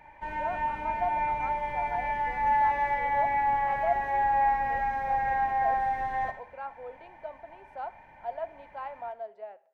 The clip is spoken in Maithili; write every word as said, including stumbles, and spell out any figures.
ओकरा होल्डिंग कंपनी सँ अलग निकाय मानल जायत।